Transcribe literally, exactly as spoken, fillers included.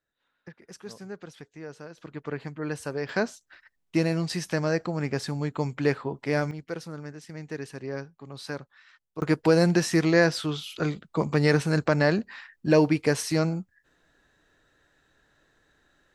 Es que es cuestión No. de perspectiva, ¿sabes? Porque, por ejemplo, las abejas tienen un sistema de comunicación muy complejo que a mí personalmente sí me interesaría conocer, porque pueden decirle a sus al- compañeros en el panel la ubicación